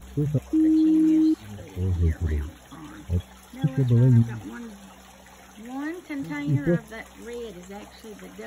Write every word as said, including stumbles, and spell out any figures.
Cái one container of that red is actually the